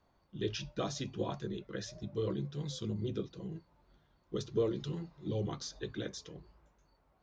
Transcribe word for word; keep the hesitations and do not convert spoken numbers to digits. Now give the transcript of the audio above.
Le città situate nei pressi di Burlington sono Middletown, West Burlington, Lomax e Gladstone.